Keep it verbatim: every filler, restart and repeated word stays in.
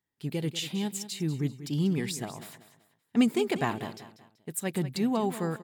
You get a chance to redeem yourself. I mean, think about it. It's like a do-over